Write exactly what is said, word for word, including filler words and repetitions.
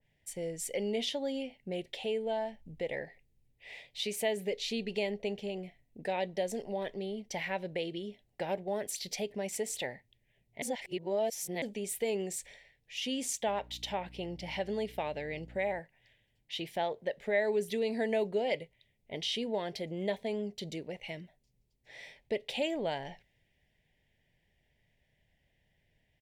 initially made Kayla bitter. She says that she began thinking, God doesn't want me to have a baby. God wants to take my sister. As of these things, she stopped talking to Heavenly Father in prayer. She felt that prayer was doing her no good, and she wanted nothing to do with him. But Kayla